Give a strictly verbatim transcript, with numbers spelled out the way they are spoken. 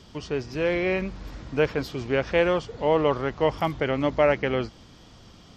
Buses lleguen, dejen sus viajeros o los recojan, pero no para que los